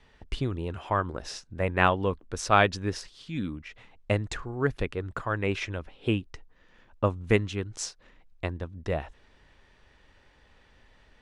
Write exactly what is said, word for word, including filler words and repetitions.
Puny and harmless, they now looked beside this huge and terrific incarnation of hate, of vengeance, and of death.